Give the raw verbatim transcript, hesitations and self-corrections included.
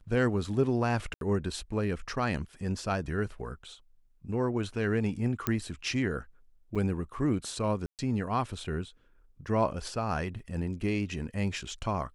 There was little laughter or display of triumph inside the earthworks, nor was there any increase of cheer when the recruits saw the senior officers draw aside and engage in anxious talk.